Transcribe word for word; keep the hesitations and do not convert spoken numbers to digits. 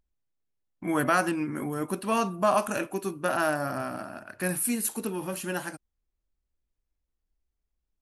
وبعد الم... وكنت بقعد بقى اقرا الكتب بقى. كان في كتب ما بفهمش منها حاجه.